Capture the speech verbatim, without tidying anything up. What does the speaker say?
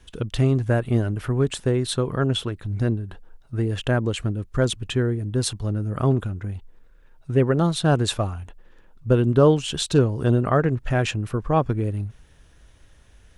obtained that end for which they so earnestly contended, the establishment of Presbyterian discipline in their own country. They were not satisfied, but indulged still in an ardent passion for propagating